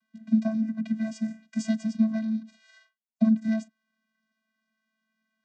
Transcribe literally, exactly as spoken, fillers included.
und dann über diverse Gesetzesnovellen und erst